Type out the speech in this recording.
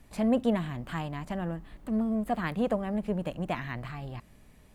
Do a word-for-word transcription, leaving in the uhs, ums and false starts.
ฉันไม่กินอาหารไทยนะฉันเอาแต่มึงสถานที่ตรงนั้นมันคือมีแต่มีแต่อาหารไทยอะ